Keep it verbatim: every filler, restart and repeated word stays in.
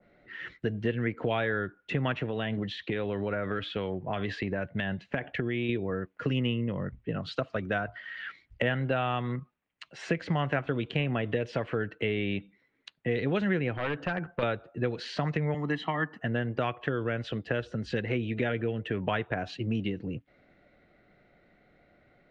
that didn't require too much of a language skill or whatever. So obviously that meant factory or cleaning or, you know, stuff like that. And um, six months after we came, my dad suffered a, it wasn't really a heart attack, but there was something wrong with his heart. And then doctor ran some tests and said, hey, you got to go into a bypass immediately.